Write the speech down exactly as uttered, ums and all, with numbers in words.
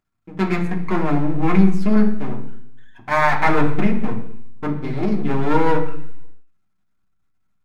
Siento que eso es como un, un insulto a, a los fritos, porque hey, yo